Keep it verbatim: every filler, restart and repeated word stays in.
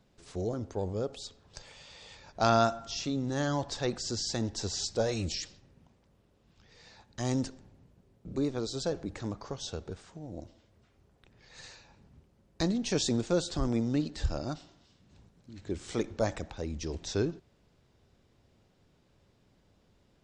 four in Proverbs. Uh, she now takes the centre stage. And we've, as I said, we come across her before. And interesting, the first time we meet her, you could flick back a page or two.